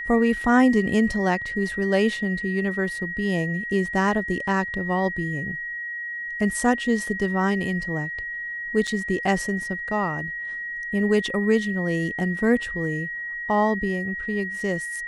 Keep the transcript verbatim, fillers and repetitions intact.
For we find an intellect whose relation to universal being is that of the act of all being. And such is the divine intellect, which is the essence of God, in which originally and virtually all being pre-exists